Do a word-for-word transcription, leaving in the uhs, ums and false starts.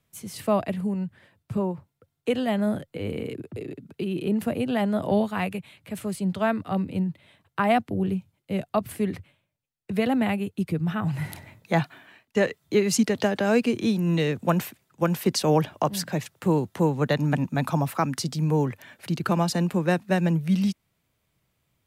for, at hun på et eller andet, øh, inden for et eller andet årrække, kan få sin drøm om en ejerbolig øh, opfyldt, vel at mærke i København. Ja, der, jeg vil sige, der, der, der er jo ikke en uh, one, one fits all opskrift på, på hvordan man, man kommer frem til de mål, fordi det kommer også an på, hvad, hvad man villig